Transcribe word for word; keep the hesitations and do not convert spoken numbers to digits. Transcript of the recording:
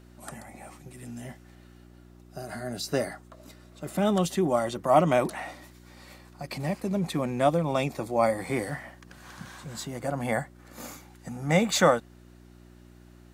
There we go, if we can get in there. That harness there. So I found those two wires, I brought them out. I connected them to another length of wire here. So you can see I got them here. And make sure